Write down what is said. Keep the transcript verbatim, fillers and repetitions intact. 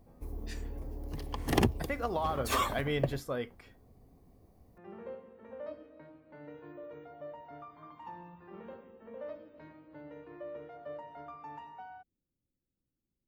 I think a lot of it. I mean, just like...